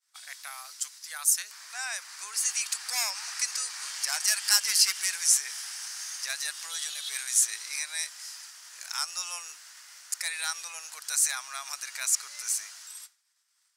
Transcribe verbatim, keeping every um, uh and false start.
একটা যুক্তি আছে না, পরিস্থিতি একটু কম, কিন্তু যার যার কাজে সে বের হয়েছে, যার যার প্রয়োজনে বের হয়েছে। এখানে আন্দোলনকারীরা আন্দোলন করতেছে, আমরা আমাদের কাজ করতেছি।